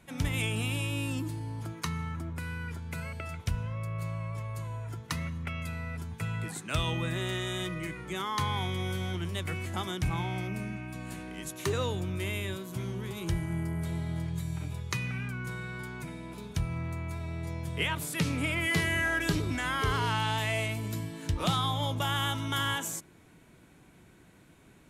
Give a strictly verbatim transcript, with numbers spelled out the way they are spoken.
It's knowing you're gone and never coming home. It's pure misery. Yeah, I'm sitting here tonight all by myself.